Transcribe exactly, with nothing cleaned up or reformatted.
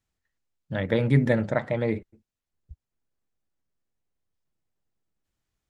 يعني باين جدا انت رايح تعمل ايه.